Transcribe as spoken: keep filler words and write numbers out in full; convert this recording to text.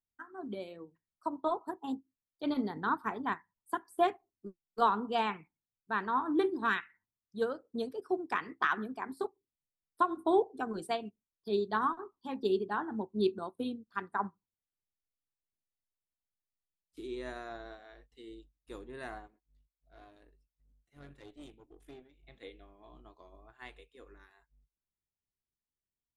nó đều không tốt hết em. Cho nên là nó phải là sắp xếp gọn gàng và nó linh hoạt giữa những cái khung cảnh, tạo những cảm xúc phong phú cho người xem. Thì đó, theo chị thì đó là một nhịp độ phim thành công. Chị uh, thì kiểu như là uh, theo em thấy thì một bộ phim ấy, em thấy nó nó có hai cái kiểu là